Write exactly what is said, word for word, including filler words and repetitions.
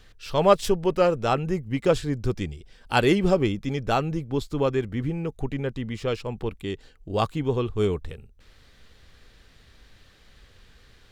সমাজ সভ্যতার দ্বান্দ্বিক বিকাশঋদ্ধ তিনি, আর এই ভাবেই তিনি দ্বান্দ্বিক বস্তুবাদের বিভিন্ন খুঁটিনাটি বিষয় সম্পর্কে ওয়াকিবহল হয়ে ওঠেন